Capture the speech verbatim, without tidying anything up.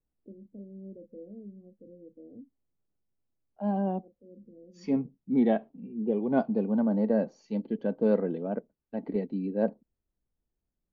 ¿Te gusta el vino europeo, el vino autor europeo? Ah, Aparte del Pinot Siem- mira, de alguna, de alguna manera siempre trato de relevar la creatividad